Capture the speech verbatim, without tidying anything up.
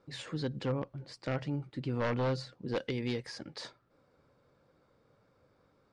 He threw the door and starting to give orders with a heavy accent.